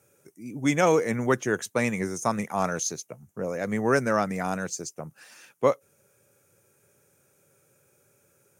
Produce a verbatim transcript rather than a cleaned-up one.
we know, and what you're explaining is it's on the honor system, really. I mean, we're in there on the honor system, but